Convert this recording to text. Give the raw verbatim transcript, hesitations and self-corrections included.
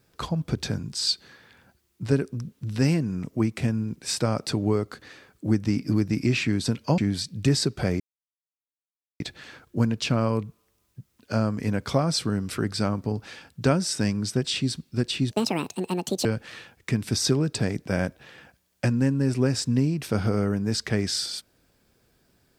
competence, that then we can start to work with the with the issues, and issues dissipate when a child um, in a classroom, for example, does things that she's that she's better at, and, and a teacher can facilitate that, and then there's less need for her, in this case,